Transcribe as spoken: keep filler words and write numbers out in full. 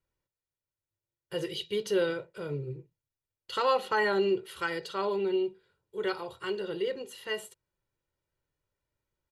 Also, ich biete, ähm, Trauerfeiern, freie Trauungen oder auch andere Lebensfeste